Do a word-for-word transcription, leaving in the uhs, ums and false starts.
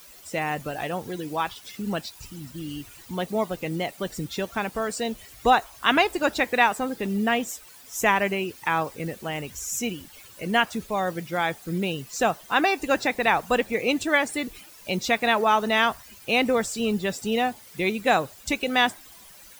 sad, but I don't really watch too much T V. I'm like more of like a Netflix and chill kind of person, but I might have to go check that out. Sounds like a nice Saturday out in Atlantic City and not too far of a drive for me. So I may have to go check that out. But if you're interested in checking out Wild and Out and or seeing Justina, there you go. Ticketmaster,